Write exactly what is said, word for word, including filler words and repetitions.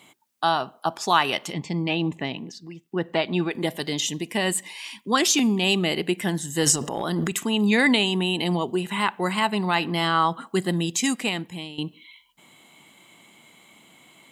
uh, apply it and to name things with, with that new written definition, because once you name it, it becomes visible. And between your naming and what we've ha- we're having right now with the Me Too campaign,